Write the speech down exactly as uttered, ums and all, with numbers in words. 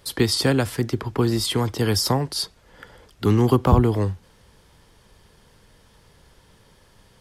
spécial a fait des propositions intéressantes dont nous reparlerons.